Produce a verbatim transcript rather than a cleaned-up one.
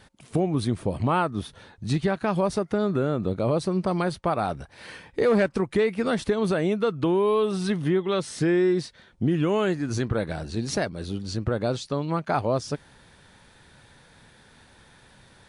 fomos informados de que a carroça está andando, a carroça não está mais parada. Eu retruquei que nós temos ainda doze vírgula seis milhões de desempregados. Ele disse, é, mas os desempregados estão numa carroça